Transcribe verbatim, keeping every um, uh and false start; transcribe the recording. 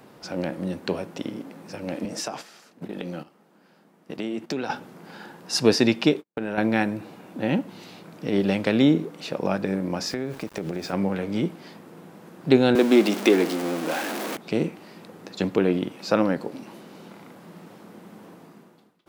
sangat menyentuh hati, sangat insaf bila dengar. Jadi itulah sebersedikit penerangan. Eh? Jadi lain kali insya-Allah ada masa kita boleh sambung lagi dengan lebih detail lagi mudah-mudahan. Okey, kita jumpa lagi. Assalamualaikum.